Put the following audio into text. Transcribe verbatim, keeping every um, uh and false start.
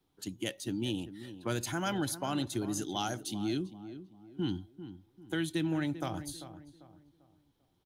to get to me. So by the time I'm responding to it, is it live to you? Hmm. Thursday morning thoughts.